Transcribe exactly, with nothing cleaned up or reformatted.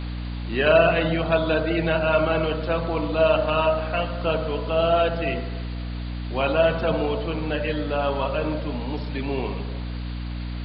يا أيها الذين آمنوا اتقوا الله حق تقاته ولا تموتن إلا وأنتم مسلمون